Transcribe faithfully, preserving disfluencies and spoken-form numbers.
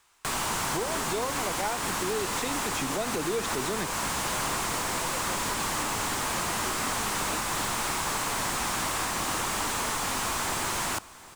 Buongiorno ragazzi, episodio centocinquantadue, stagione